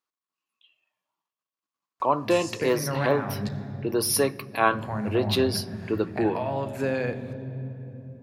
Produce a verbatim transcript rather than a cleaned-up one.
Content is spinning health around to the sick the and porn horn riches to the and poor. all of the